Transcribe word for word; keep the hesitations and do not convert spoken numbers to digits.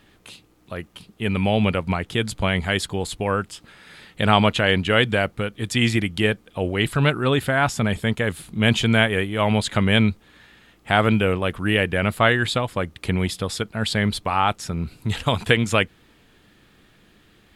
like in the moment of my kids playing high school sports and how much I enjoyed that. But it's easy to get away from it really fast. And I think I've mentioned that you almost come in having to like re-identify yourself. Like, can we still sit in our same spots and, you know, things like